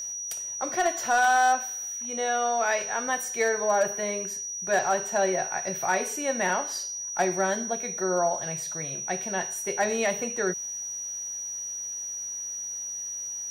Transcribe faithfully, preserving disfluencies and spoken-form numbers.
I'm kind of tough, you know, I, I'm not scared of a lot of things, but I'll tell you, if I see a mouse, I run like a girl and I scream. I cannot stay. I mean, I think there are